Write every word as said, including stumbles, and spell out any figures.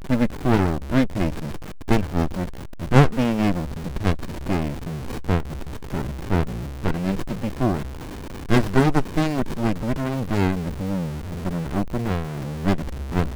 to recoil briefly in horses without being able to detect his gaze and focus certain sudden, but an instant before, as though the thing which lay glittering there in the gloom had been an open eye riveted once